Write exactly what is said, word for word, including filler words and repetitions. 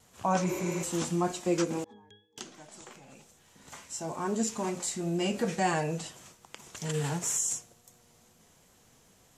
Obviously this is much bigger than but that's okay. So I'm just going to make a bend in this.